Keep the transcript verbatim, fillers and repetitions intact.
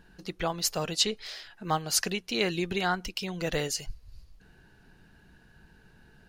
Diplomi storici, manoscritti e libri antichi ungheresi.